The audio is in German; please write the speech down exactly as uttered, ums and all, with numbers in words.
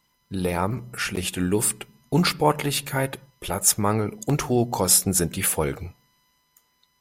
Lärm, schlechte Luft, Unsportlichkeit, Platzmangel und hohe Kosten sind die Folgen.